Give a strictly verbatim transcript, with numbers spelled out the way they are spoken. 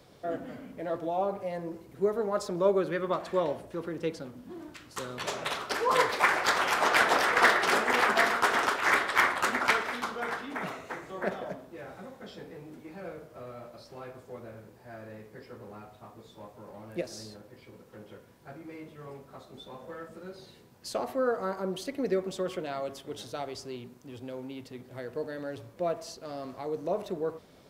our, in our blog, and whoever wants some logos, we have about twelve. Feel free to take some. So. Any questions about Gmail? Yeah, I have a question. And you had a, a slide before that had a picture of a laptop with software on it. Yes. And then you had a picture with a printer. Have you made your own custom software for this? Software, I'm sticking with the open source for now, it's, which is obviously, there's no need to hire programmers, but um, I would love to work